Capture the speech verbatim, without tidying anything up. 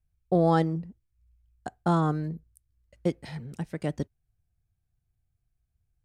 on, um, it, I forget the